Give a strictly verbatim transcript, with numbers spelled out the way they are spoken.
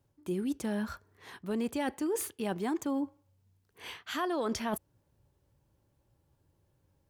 dès huit heures. Bon été à tous et à bientôt. Hallo und herzlich